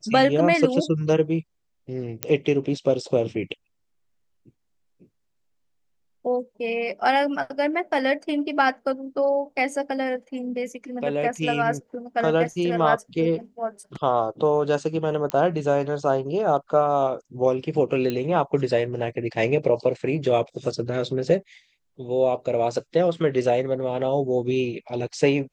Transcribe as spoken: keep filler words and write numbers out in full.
सही है, बल्क और में सबसे लूं। सुंदर भी। हम्म eighty rupees per square feet. Okay, और अग- अगर मैं कलर थीम की बात करूँ तो कैसा कलर थीम बेसिकली, मतलब कलर कैसे लगा थीम सकती हूँ मैं, कलर कलर कैसे थीम करवा सकती आपके, हूँ बहुत। हाँ तो जैसे कि मैंने बताया, डिजाइनर्स आएंगे आपका, वॉल की फोटो ले लेंगे, आपको डिजाइन बना के दिखाएंगे प्रॉपर फ्री, जो आपको पसंद है उसमें से वो आप करवा सकते हैं। उसमें डिजाइन बनवाना हो वो भी अलग से ही